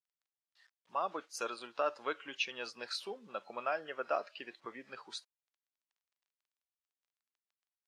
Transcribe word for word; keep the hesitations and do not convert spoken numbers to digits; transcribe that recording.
Мабуть, це результат виключення з них сум на комунальні видатки відповідних установ.